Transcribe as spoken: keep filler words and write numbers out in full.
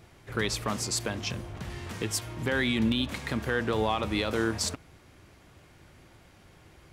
race front suspension. It's very unique compared to a lot of the other